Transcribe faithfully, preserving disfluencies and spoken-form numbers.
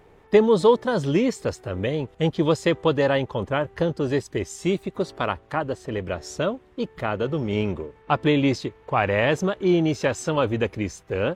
Temos outras listas também em que você poderá encontrar cantos específicos para cada celebração e cada domingo. A playlist Quaresma e Iniciação à Vida Cristã